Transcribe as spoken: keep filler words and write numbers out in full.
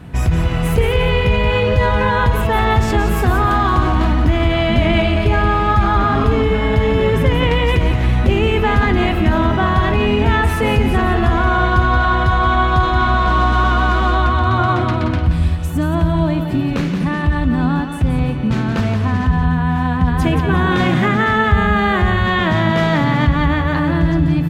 Take my hand, and if